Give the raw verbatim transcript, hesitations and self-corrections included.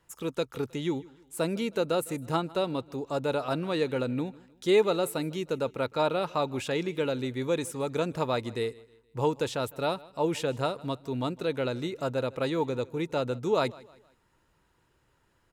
ಸಂಸ್ಕೃತ ಕೃತಿಯು ಸಂಗೀತದ ಸಿದ್ಧಾಂತ ಮತ್ತು ಅದರ ಅನ್ವಯಗಳನ್ನು ಕೇವಲ ಸಂಗೀತದ ಪ್ರಕಾರ ಹಾಗೂ ಶೈಲಿಗಳಲ್ಲಿ ವಿವರಿಸುವ ಗ್ರಂಥವಾಗಿದೆ, ಭೌತಶಾಸ್ತ್ರ, ಔಷಧ ಮತ್ತು ಮಂತ್ರಗಳಲ್ಲಿ ಅದರ ಪ್ರಯೋಗದ ಕುರಿತಾದದ್ದೂ ಆಗಿದೆ.